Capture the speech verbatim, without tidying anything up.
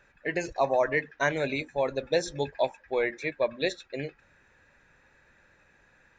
It is awarded annually for the best book of poetry published in